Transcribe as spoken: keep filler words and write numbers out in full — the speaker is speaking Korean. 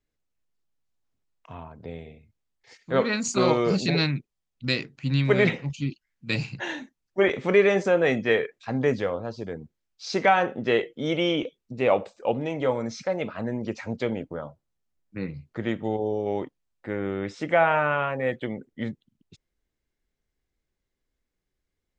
아, 네. 그러니까 프리랜서 그 뭐 하시는 네 비님은 프리랜 혹시 네. 프리 프리랜서는 인제 반대죠 사실은. 시간 이제 일이 이제 없 없는 경우는 시간이 많은 게 장점이고요. 네. 그리고 그 시간에 좀 유